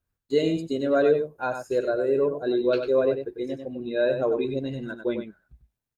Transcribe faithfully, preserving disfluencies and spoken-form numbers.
James tiene varios aserraderos, al igual que varias pequeñas comunidades aborígenes en la cuenca.